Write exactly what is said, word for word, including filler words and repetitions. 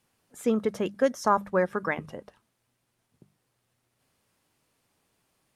seem to take good software for granted.